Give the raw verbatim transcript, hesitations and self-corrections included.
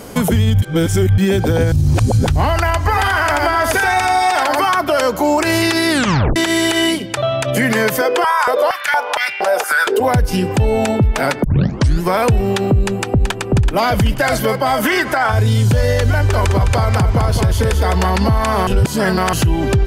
Vite, mais ce pied d'air. On n'a pas marché, on va te courir. Tu ne fais pas ton quatre pattes, mais c'est toi qui cours. Tu vas où? La vitesse peut pas vite arriver. Même ton papa n'a pas cherché ta maman. Le chien en chou.